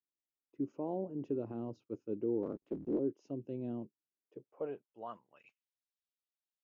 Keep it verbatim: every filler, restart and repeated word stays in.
To fall into the house with the door, to blurt something out, to put it bluntly.